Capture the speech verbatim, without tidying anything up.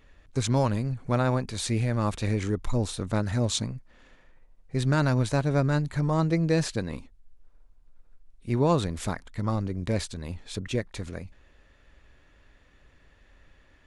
This morning, when I went to see him after his repulse of Van Helsing, his manner was that of a man commanding destiny. He was, in fact, commanding destiny, subjectively.